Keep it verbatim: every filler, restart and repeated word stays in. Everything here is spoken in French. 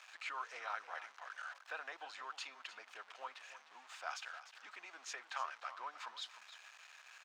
Secure A I writing partner that enables your team to make their point and move faster. You can even save time by going from...